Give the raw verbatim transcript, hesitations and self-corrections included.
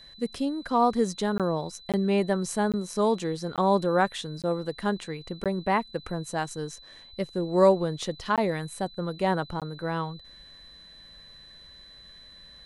The king called his generals and made them send the soldiers in all directions over the country to bring back the princesses, if the whirlwind should tire and set them again upon the ground.